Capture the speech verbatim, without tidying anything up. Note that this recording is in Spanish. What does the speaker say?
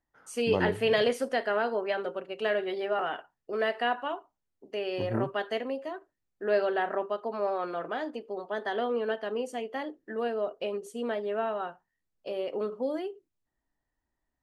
Sí, al Vale. final eso te acaba agobiando, porque claro, yo llevaba una capa de Ujú. ropa térmica, luego la ropa como normal, tipo un pantalón y una camisa y tal, luego encima llevaba eh, un hoodie